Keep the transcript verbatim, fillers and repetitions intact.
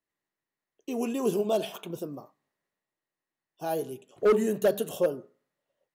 يوليو هما الحكم ثما. هاي ليك اوليو نتا تدخل